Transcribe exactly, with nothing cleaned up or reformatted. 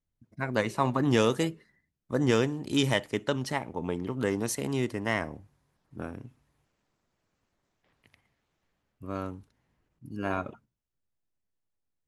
khác đấy xong vẫn nhớ cái vẫn nhớ y hệt cái tâm trạng của mình lúc đấy nó sẽ như thế nào. Đấy. Vâng. Là